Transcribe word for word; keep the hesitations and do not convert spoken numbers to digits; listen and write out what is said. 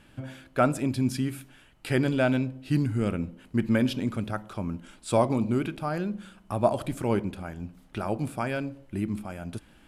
Ganz intensiv kennenlernen, hinhören, mit Menschen in Kontakt kommen, Sorgen und Nöte teilen, aber auch die Freuden teilen. Glauben feiern, Leben feiern.